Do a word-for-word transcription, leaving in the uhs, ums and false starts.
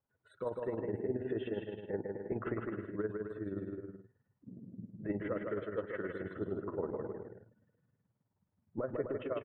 sculpting is inefficient and, and increases risk to the instructor structures, including the cornea. My Cyclochop